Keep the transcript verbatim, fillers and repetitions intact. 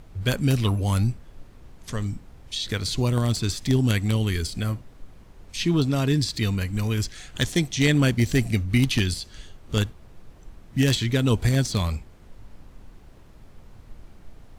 Bette Midler one from, she's got a sweater on, says Steel Magnolias. Now, she was not in Steel Magnolias. I think Jan might be thinking of Beaches, but yeah, she's got no pants on.